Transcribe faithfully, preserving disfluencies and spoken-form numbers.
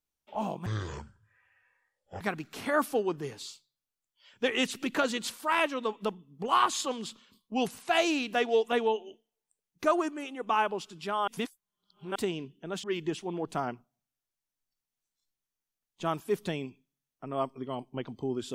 Oh, man. I've got to be careful with this. It's because it's fragile. The, the blossoms will fade. They will, they will. Go with me in your Bibles to John fifteen. And let's read this one more time. John fifteen. I know they're going to make them pull this up.